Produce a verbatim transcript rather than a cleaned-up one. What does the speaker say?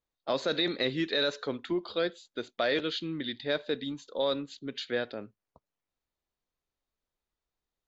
Außerdem erhielt er das Komturkreuz des Bayerischen Militärverdienstordens mit Schwertern.